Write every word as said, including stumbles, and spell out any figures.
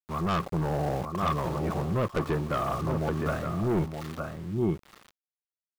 かな、この、あの、日本のやっぱりジェンダーの問題に、問題に、